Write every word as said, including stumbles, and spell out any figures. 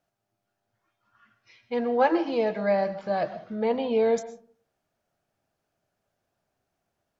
In one he had read that many years